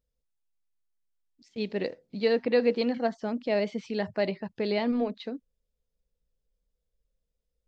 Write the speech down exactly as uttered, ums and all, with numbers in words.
Sí, pero yo creo que tienes razón que a veces si las parejas pelean mucho,